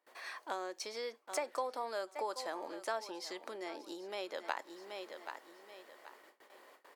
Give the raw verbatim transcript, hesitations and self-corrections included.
呃，其实，在沟通的过程，我们造型师不能一昧的把一昧的把一昧的把